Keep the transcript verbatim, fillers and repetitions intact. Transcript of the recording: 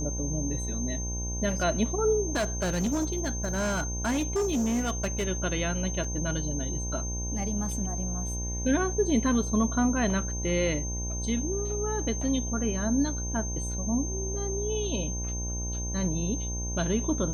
だと思うんですよね。なんか日本だったら日本人だったら相手に迷惑かけるからやんなきゃってなるじゃないですか。なりますなります。フランス人多分その考えなくて、自分は別にこれやんなくたってそんなに何悪いこと